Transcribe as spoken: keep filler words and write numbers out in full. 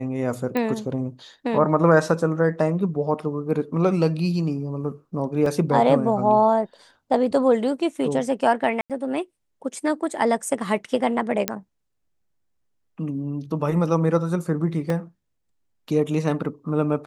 करेंगे या फिर कुछ हम्म। करेंगे। हम्म। और मतलब ऐसा चल रहा है टाइम कि बहुत लोगों के मतलब लगी ही नहीं है, मतलब नौकरी ऐसी बैठे अरे हुए हैं खाली। बहुत। तभी तो बोल रही हूँ कि तो फ्यूचर सिक्योर करना है तो तुम्हें कुछ ना कुछ अलग से हट के करना पड़ेगा। हम्म, तो भाई मतलब मेरा तो चल फिर भी ठीक है कि एटलीस्ट मतलब मैं